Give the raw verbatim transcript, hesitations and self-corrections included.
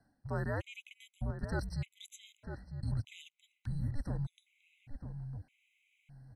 വരാനിരിക്കുന്ന ചർച്ചയെക്കുറിച്ച് പേടി തോന്നുന്നു.